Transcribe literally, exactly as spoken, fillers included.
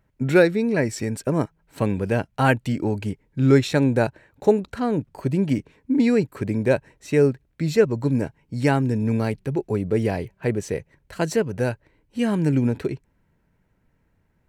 Driving licence ꯑꯃ ꯐꯪꯕꯗ R. T. ꯑꯣ. ꯒꯤ ꯂꯣꯏꯁꯪꯗ ꯈꯣꯡꯊꯥꯡ ꯈꯨꯗꯤꯡꯒꯤ ꯃꯤꯑꯣꯏ ꯈꯨꯗꯤꯡꯗ ꯁꯦꯜ ꯄꯤꯖꯕꯒꯨꯝꯅ ꯌꯥꯝꯅ ꯅꯨꯡꯉꯥꯏꯇꯕ ꯑꯣꯏꯕ ꯌꯥꯏ ꯍꯥꯏꯕꯁꯦ ꯊꯥꯖꯕꯗ ꯌꯥꯝꯅ ꯂꯨꯅ ꯊꯣꯛꯏ ꯫